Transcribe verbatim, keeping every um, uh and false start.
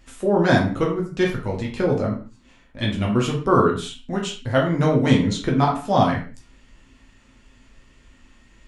Four men could with difficulty kill them, and numbers of birds, which, having no wings, could not fly.